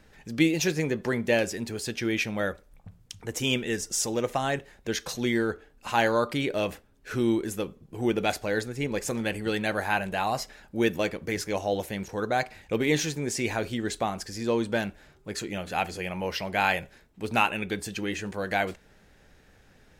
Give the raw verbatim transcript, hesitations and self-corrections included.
It'd be interesting to bring Dez into a situation where the team is solidified. There's clear hierarchy of who is the who are the best players in the team, like something that he really never had in Dallas with like a, basically a Hall of Fame quarterback. It'll be interesting to see how he responds because he's always been like, so, you know, he's obviously an emotional guy and was not in a good situation for a guy with